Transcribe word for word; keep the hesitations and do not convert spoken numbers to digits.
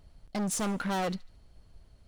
And some cried,